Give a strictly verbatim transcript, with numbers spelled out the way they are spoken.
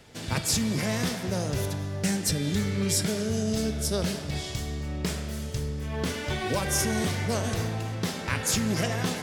But to have loved and to lose her touch, what's it like? But to have